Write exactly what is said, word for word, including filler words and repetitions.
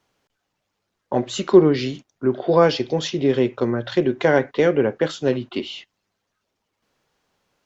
En psychologie, le courage est considéré comme un trait de caractère de la personnalité.